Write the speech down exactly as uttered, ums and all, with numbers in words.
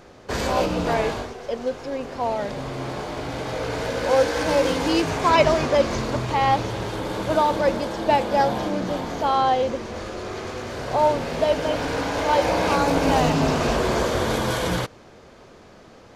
Right, in the three car. Or Cody, he finally makes the pass, but Aubrey gets back down to his inside. Oh, they make slight contact.